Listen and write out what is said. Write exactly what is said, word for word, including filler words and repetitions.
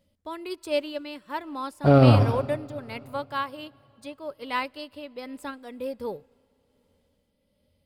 पांडिचेरी में हर मौसम में रोडन जो नेटवर्क आहे जेको इलाइक़े खे ॿियनि सां ॻंढे थो।